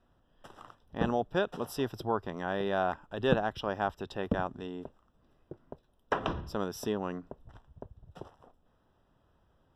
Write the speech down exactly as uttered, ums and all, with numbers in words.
animal pit. Let's see if it's working. I uh, I did actually have to take out the some of the ceiling